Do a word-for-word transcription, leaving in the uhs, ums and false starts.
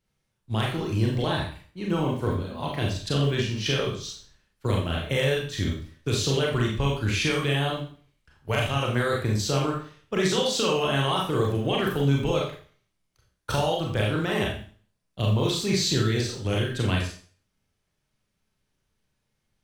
Michael Ian Black. You know him from all kinds of television shows, from uh, Ed to the Celebrity Poker Showdown, Wet Hot American Summer. But he's also an author of a wonderful new book called A Better Man, a mostly serious letter to my